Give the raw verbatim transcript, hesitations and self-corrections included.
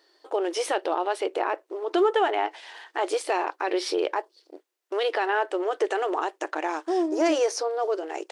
この時差と合わせて、あもともとはねあ時差あるしあ無理かなと思ってたのもあったから、うん、いやいやそんなことないと。